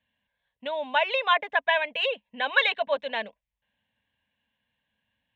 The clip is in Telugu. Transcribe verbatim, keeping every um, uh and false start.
నువ్వు మళ్ళీ మాట తప్పావంటే నమ్మలేకపోతున్నాను.